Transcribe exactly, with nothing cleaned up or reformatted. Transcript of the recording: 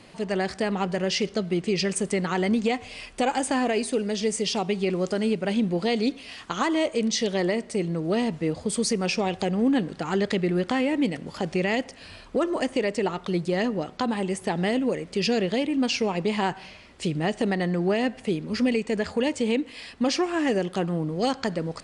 حافظ الأختام عبد الرشيد طبي في جلسة علنية ترأسها رئيس المجلس الشعبي الوطني إبراهيم بوغالي على انشغالات النواب بخصوص مشروع القانون المتعلق بالوقاية من المخدرات والمؤثرات العقلية وقمع الاستعمال والاتجار غير المشروع بها، فيما ثمن النواب في مجمل تدخلاتهم مشروع هذا القانون وقدموا